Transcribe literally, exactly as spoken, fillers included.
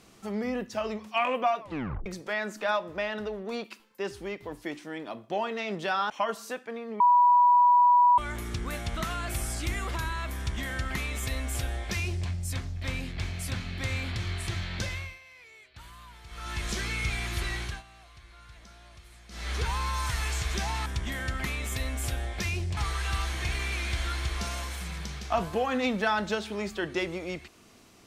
for me to tell you all about the week's Band Scout Band of the Week. This week we're featuring a boy named John, Parsippany. With us you have your reason to be, to be, to be, to be. All my dreams and all my hopes. Your reason to be, oh, not be the most. A Boy Named John just released their debut E P.